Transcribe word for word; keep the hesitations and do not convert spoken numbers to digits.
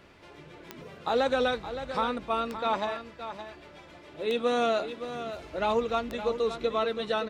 अलग अलग खान पान का है। राहुल गांधी को तो उसके बारे में जान